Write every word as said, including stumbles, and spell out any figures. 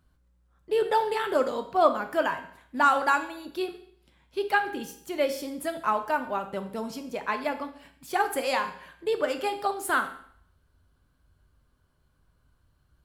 你拢领落落宝嘛，过来老人年金。迄天伫即个新庄后港活动中心，一个阿姨讲：小姐啊，你袂记讲啥？